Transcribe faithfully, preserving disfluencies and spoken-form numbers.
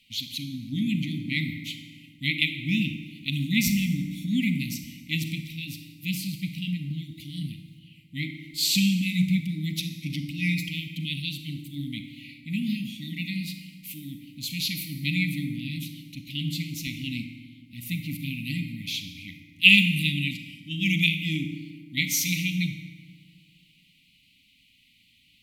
So, so we ruined your marriage, right? It, we. And the reason I'm recording this is because this is becoming more common, right? So many people reach out, could you please talk to my husband for me? You know how hard it is, for, especially for many of your wives, to come to you and say, honey, I think you've got an anger issue here. I don't have an issue. Well, what about you? Right? See how many